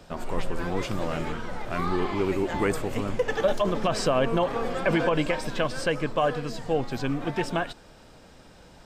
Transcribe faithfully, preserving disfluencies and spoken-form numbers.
Of course, it was emotional, and I'm really grateful for them. On the plus side, not everybody gets the chance to say goodbye to the supporters, and with this match